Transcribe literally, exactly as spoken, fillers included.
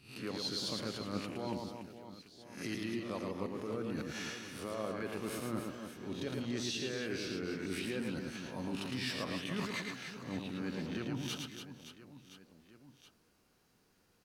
qui en mille sept cent quatre-vingt-trois, aidé par le roi de Pologne, va mettre fin au dernier siège de Vienne en Autriche par les Turcs, donc il met en déroute.